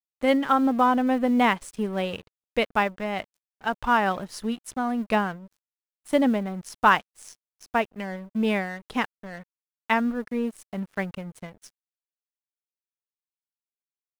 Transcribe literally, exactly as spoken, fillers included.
Then on the bottom of the nest he laid, bit by bit, a pile of sweet-smelling gums, cinnamon and spice, spikenard, myrrh, camphor, ambergris, and frankincense.